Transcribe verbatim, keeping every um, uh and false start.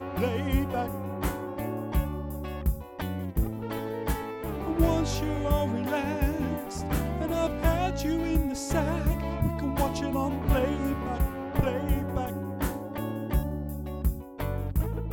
lay back. Once you're all relaxed and I've had you in the sack, we can watch it on playback, playback.